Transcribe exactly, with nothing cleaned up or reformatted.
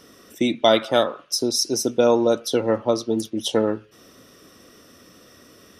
Defeat by Countess Isabel led to her husband's return.